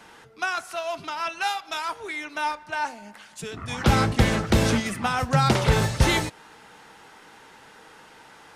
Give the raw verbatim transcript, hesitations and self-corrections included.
My soul, my love, my wheel, my blind. To the rocket, she's my rocket. She